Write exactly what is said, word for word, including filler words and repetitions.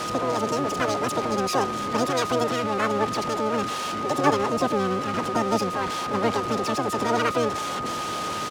taking it as a game, which probably less people even should. But anytime you have friends in town who are involved in the work of church planting, you want to get to know them, let them hear from them, and uh, help to build a vision for the work of planting churches. And so today we have our friend